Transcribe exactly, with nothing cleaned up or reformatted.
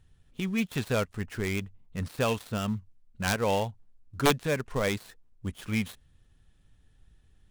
He reaches out for trade and sells some, not all, goods at a price which leaves